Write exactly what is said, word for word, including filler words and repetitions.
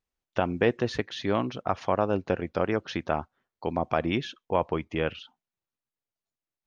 També té seccions a fora del territori occità, com a París o a Poitiers.